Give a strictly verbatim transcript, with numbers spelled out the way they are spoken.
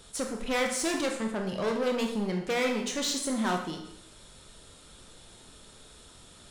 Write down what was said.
So prepared so different from the old way, making them very nutritious and healthy.